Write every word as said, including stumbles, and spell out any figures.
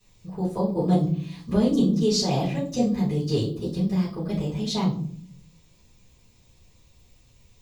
khu phố của mình. Với những chia sẻ rất chân thành từ chị thì chúng ta cũng có thể thấy rằng